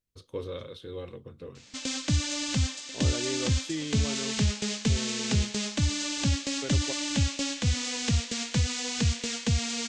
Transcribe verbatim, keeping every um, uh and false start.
las cosas, Eduardo, cuéntame. Hola Diego, sí, bueno, eh, pero cua-